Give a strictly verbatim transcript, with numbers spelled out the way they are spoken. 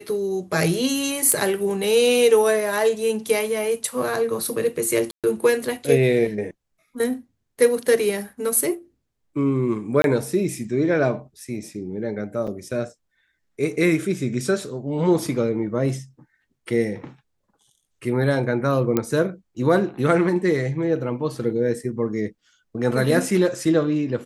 tu país, algún héroe, alguien que haya hecho algo súper especial que tú encuentras que Eh, eh, te gustaría, no sé. mm, bueno, sí, si tuviera la... Sí, sí, me hubiera encantado, quizás. Es, es difícil, quizás un músico de mi país que, que me hubiera encantado conocer. Igual, igualmente es medio tramposo lo que voy a decir, porque, porque en realidad Ujú. sí lo, sí lo vi, lo